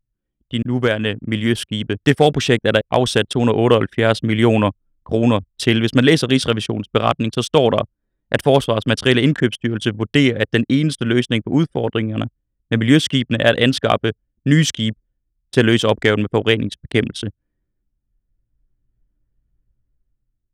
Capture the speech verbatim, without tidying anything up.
de nuværende miljøskibe. Det forprojekt er der afsat to hundrede og otteoghalvfjerds millioner kroner til. Hvis man læser Rigsrevisionens beretning, så står der, at Forsvarets Materielle Indkøbsstyrelse vurderer, at den eneste løsning på udfordringerne med miljøskibene er at anskaffe nye skib til at løse opgaven med forureningsbekæmpelse.